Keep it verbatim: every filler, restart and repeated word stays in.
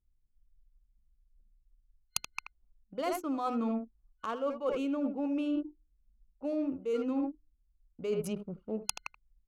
Blesu manu alobo inu gumi, kum, benu, bedi, fufu.